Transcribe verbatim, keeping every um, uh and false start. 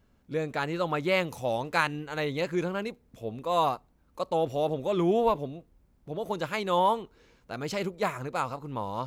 เรื่องการที่ต้องมาแย่งของกันอะไรอย่างเงี้ยคือทั้งนั้นที่ผมก็ก็โตพอผมก็รู้ว่าผมผมก็ควรจะให้น้องแต่ไม่ใช่ทุกอย่างหรือเปล่าครับคุณหมอ